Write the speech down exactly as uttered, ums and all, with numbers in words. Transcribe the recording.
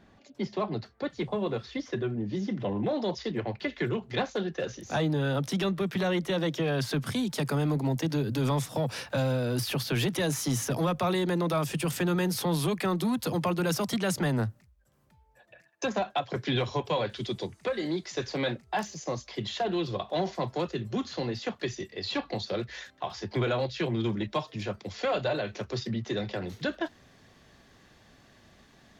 Petite histoire, notre petit revendeur suisse est devenu visible dans le monde entier durant quelques jours grâce à G T A six. Ah, une, un petit gain de popularité avec euh, ce prix qui a quand même augmenté de, de vingt francs euh, sur ce G T A six. On va parler maintenant d'un futur phénomène sans aucun doute. On parle de la sortie de la semaine. C'est ça, après plusieurs reports et tout autant de polémiques, cette semaine Assassin's Creed Shadows va enfin pointer le bout de son nez sur P C et sur console. Alors cette nouvelle aventure nous ouvre les portes du Japon féodal avec la possibilité d'incarner deux personnages